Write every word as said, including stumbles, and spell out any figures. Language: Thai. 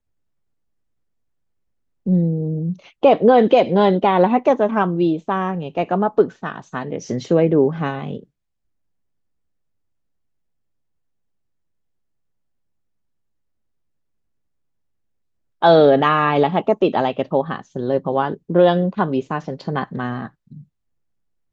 อืมเก็บเงินเก็บเงินกันแล้วถ้าแกจะทำวีซ่าเนี่ยแกก็มาปรึกษาฉันเดี๋ยวฉันช่วยดูให้เออได้แล้วถ้าแกติดอะไรแกโทรหาฉันเลยเพราะว่าเรื่องทำวีซ่าฉันถนัดมาก